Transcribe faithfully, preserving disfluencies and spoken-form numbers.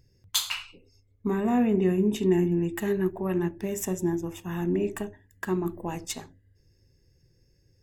Malawi ndio nchi inayojulikana kuwa na pesa zinazofahamika kama kwacha.